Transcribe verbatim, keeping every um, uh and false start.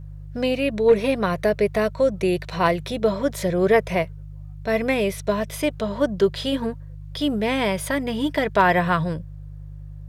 मेरे बूढ़े माता पिता को देखभाल की बहुत ज़रूरत है पर मैं इस बात से बहुत दुखी हूँ कि मैं ऐसा नहीं कर पा रहा हूँ।